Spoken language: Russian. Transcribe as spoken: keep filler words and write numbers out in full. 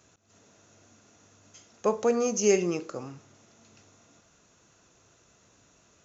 по понедельникам